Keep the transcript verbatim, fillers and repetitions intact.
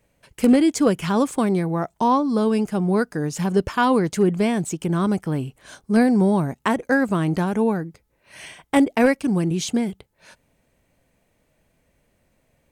Committed to a California where all low-income workers have the power to advance economically. Learn more at irvine dot org. And Eric and Wendy Schmidt,